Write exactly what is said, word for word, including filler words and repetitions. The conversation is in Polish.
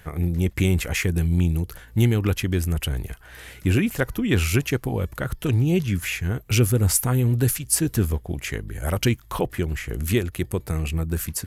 nie pięć a siedem minut, nie miał dla ciebie znaczenia. Jeżeli traktujesz życie po łebkach, to nie dziw się, że wyrastają deficyty wokół ciebie, a raczej kopią się wielkie, potężne deficyty.